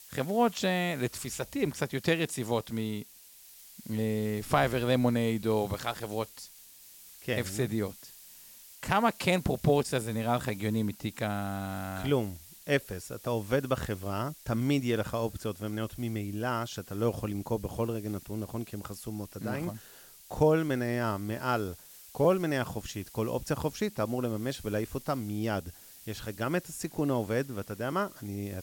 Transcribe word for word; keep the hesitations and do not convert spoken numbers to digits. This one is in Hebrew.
חברות שלתפיסתי הן קצת יותר יציבות מפייבר, למונייד, או בכלל חברות הפסדיות. כמה כן פרופורציה זה נראה לך הגיוני מתיק ה... כלום, אפס. אתה עובד בחברה, תמיד יהיה לך אופציות ומניות ממילא, שאתה לא יכול למכור בכל רגע נתון, נכון? כי הן חסומות עדיין. נכון. כל מניה מעל, כל מניה חופשית, כל אופציה חופשית, אתה אמור לממש ולהעיף אותה מיד. יש לך גם את הסיכון העובד, ואתה יודע מה? אני